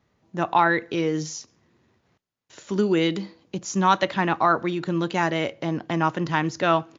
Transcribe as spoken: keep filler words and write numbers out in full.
the art is fluid. It's not the kind of art where you can look at it and, and oftentimes go,